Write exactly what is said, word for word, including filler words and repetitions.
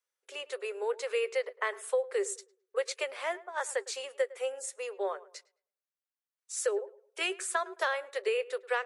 to be motivated and focused, which can help us achieve the things we want. So, take some time today to practice